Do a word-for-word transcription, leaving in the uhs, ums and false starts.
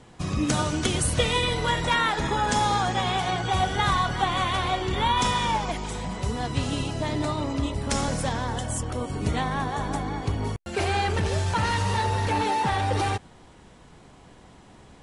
Non distingue dal colore della pelle, una vita in ogni cosa scoprirà.